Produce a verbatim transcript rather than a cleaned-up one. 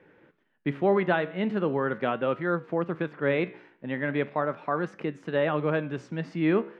Before we dive into the Word of God, though, if you're fourth or fifth grade and you're going to be a part of Harvest Kids today, I'll go ahead and dismiss you